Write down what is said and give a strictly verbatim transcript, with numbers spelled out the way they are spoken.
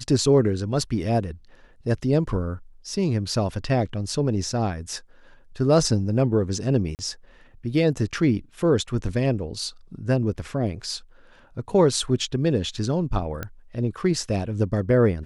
disorders, it must be added that the emperor, seeing himself attacked on so many sides, to lessen the number of his enemies, began to treat first with the Vandals, then with the Franks, a course which diminished his own power and increased that of the barbarians.